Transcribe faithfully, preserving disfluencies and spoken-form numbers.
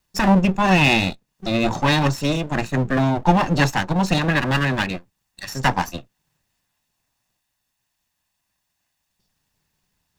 algún tipo de, de juego, sí, por ejemplo, ¿cómo? Ya está, ¿cómo se llama el hermano de Mario? Eso está fácil.